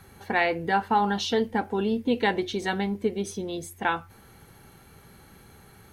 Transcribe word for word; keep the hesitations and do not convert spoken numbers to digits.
fredda, fa una scelta politica decisamente di sinistra.